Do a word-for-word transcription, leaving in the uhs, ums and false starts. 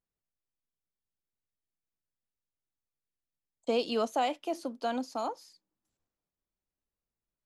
Sí, ¿y vos sabés qué subtono sos?